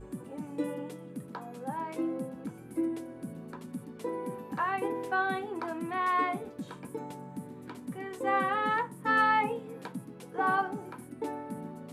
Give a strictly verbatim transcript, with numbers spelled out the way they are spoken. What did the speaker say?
give me a light. I can find a match, 'cause I, I love